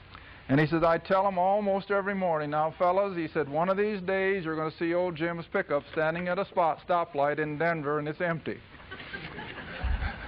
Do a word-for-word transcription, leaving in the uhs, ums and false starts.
And he said, I tell them almost every morning, now fellas, he said, one of these days you're going to see old Jim's pickup standing at a spot stoplight in Denver and it's empty.